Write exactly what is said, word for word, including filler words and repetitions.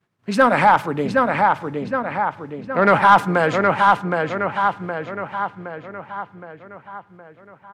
He's not a half redeemed. He's not a half redeemed. He's not a half redeemed. There are no half measure. There are no half measure. There are no half measure. There are no half measure. There are no half measure. There are no half measure.